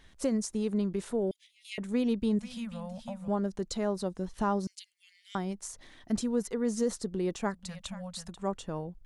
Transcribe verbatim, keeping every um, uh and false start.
Since the evening before, he had really been the hero of one of the tales of the Thousand and One Nights, and he was irresistibly attracted towards the grotto.